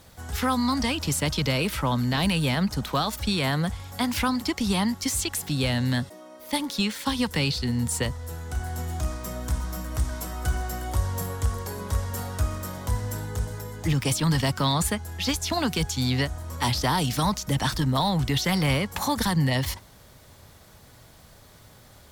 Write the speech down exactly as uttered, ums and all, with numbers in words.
From Monday to Saturday from nine a.m. to twelve p.m. and from two p.m. to six p.m. Thank you for your patience. Location de vacances, gestion locative, achat et vente d'appartements ou de chalets, programme neuf.